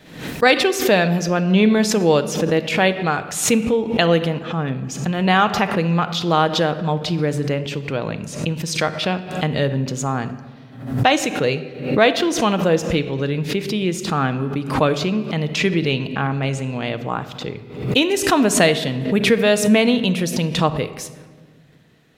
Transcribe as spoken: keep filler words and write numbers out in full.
Rachel's firm has won numerous awards for their trademark simple, elegant homes and are now tackling much larger multi-residential dwellings, infrastructure and urban design. Basically, Rachel's one of those people that in fifty years' time will be quoting and attributing our amazing way of life to. In this conversation, we traverse many interesting topics.